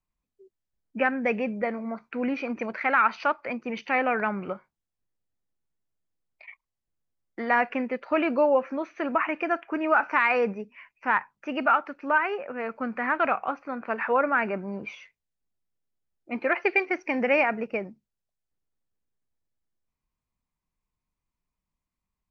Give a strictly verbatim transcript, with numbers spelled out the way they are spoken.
جامده جدا، وما تطوليش، انت متخيله على الشط انت مش طايله الرمله، لكن تدخلي جوه في نص البحر كده تكوني واقفه عادي، فتيجي بقى تطلعي. آه، كنت هغرق اصلا، فالحوار ما عجبنيش. انت روحتي فين في اسكندريه قبل كده؟